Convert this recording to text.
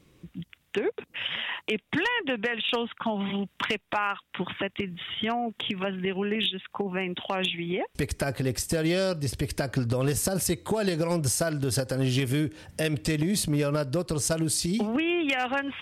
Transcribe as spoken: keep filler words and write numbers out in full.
deux. Et plein de belles choses qu'on vous prépare pour cette édition qui va se dérouler jusqu'au vingt-trois juillet. Spectacles extérieurs, des spectacles dans les salles. C'est quoi les grandes salles de cette année? J'ai vu M. TELUS, mais il y en a d'autres salles aussi? Oui, il y aura une